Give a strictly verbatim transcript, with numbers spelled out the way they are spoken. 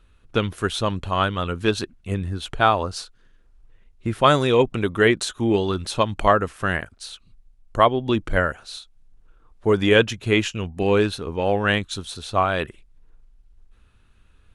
them for some time on a visit in his palace, he finally opened a great school in some part of France, probably Paris, for the education of boys of all ranks of society.